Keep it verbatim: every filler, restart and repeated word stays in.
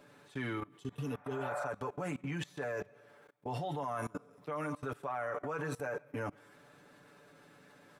to, to kind of go outside. But wait, you said, well, hold on, thrown into the fire. What is that? You know,